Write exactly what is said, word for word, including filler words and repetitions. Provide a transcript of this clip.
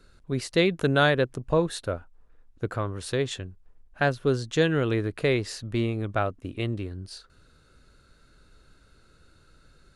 We stayed the night at the posta, the conversation, as was generally the case, being about the Indians.